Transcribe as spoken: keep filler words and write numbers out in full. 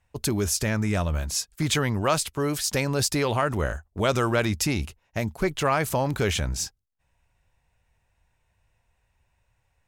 to withstand the elements, featuring rust-proof stainless steel hardware, weather-ready teak, and quick-dry foam cushions.